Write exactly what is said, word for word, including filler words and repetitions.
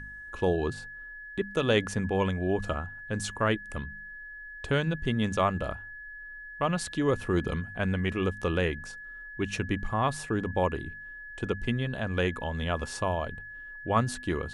claws, dip the legs in boiling water and scrape them. Turn the pinions under. Run a skewer through them and the middle of the legs, which should be passed through the body, to the pinion and leg on the other side. One skewer